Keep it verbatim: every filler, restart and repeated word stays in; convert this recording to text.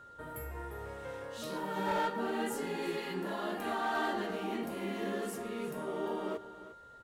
Shepherds in the Galilean hills behold.